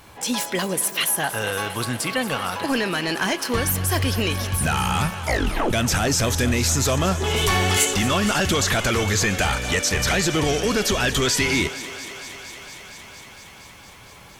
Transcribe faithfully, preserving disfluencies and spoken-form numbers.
Tiefblaues Wasser. Äh, wo sind Sie denn gerade? Ohne meinen Altours sag ich nichts. Na, ganz heiß auf den nächsten Sommer? Die neuen Altours-Kataloge sind da. Jetzt ins Reisebüro oder zu altours punkt de.